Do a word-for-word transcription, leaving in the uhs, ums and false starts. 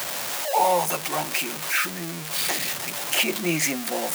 all the bronchial tree, the kidneys involved